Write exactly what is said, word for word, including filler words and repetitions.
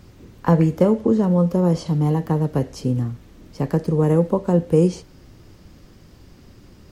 Eviteu posar molta beixamel a cada petxina, ja que trobareu poc al peix